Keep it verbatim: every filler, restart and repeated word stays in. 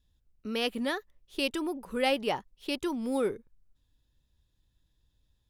মেঘনা, সেইটো মোক ঘূৰাই দিয়া। সেইটো মোৰ!